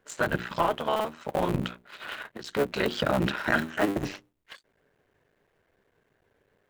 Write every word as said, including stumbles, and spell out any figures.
ist seine Frau drauf und ist glücklich und ja,